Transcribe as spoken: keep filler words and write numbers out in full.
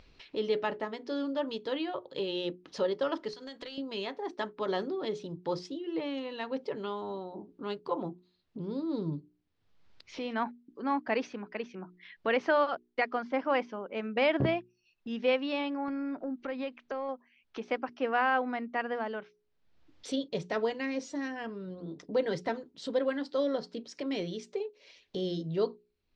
El departamento de un dormitorio, eh, sobre todo los que son de entrega inmediata, están por las nubes. Imposible la cuestión, no, no hay cómo. Mm, Sí, no, no, carísimos, carísimos. Por eso te aconsejo eso, en verde y ve bien un, un proyecto que sepas que va a aumentar de valor. sí, está buena esa. mm, Bueno, están súper buenos todos los tips que me diste. Eh, yo